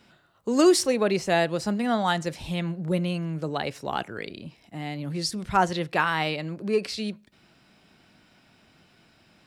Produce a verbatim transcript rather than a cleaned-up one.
Loosely what he said was something on the lines of him winning the life lottery. And, you know, he's a super positive guy. And we actually...